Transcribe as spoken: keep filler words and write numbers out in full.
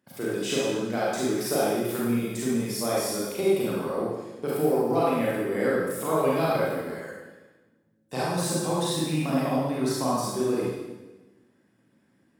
after the children got too excited from eating too many slices of cake in a row before running everywhere and throwing up everywhere. That was supposed to be my only responsibility.